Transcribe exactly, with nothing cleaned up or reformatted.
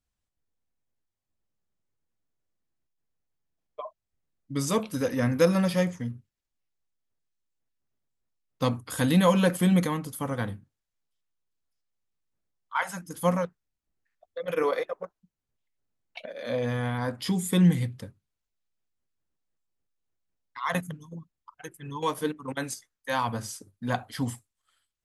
بالظبط، ده يعني ده اللي انا شايفه يعني. طب خليني اقول لك فيلم كمان تتفرج عليه. عايزك تتفرج افلام الروائيه برضه. آه هتشوف فيلم هيبتا. عارف ان هو عارف ان هو فيلم رومانسي بتاع، بس لا شوفه.